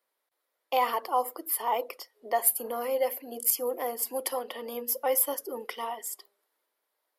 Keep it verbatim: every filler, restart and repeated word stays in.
Er hat aufgezeigt, dass die neue Definition eines Mutterunternehmens äußerst unklar ist.